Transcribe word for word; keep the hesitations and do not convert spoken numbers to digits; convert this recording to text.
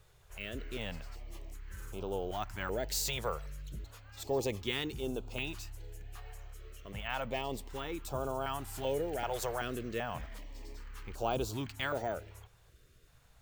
And in. Need a little luck there. Rex Seaver scores again in the paint. On the out-of-bounds play, turnaround floater, rattles around and down. And Clyde's Luke Earhart